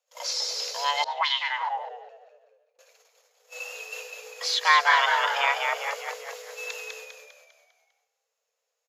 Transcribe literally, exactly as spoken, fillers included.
Subscribe right here, here, here, here, here.